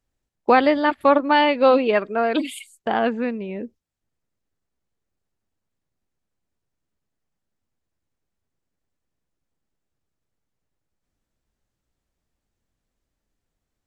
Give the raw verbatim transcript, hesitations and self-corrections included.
¿Cuál es la forma de gobierno de los Estados Unidos?